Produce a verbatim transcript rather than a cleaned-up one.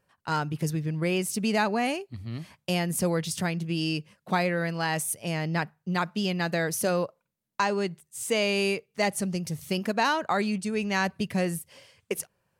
um, because we've been raised to be that way. Mm-hmm. And so we're just trying to be quieter and less and not, not be another. So I would say that's something to think about. Are you doing that because it's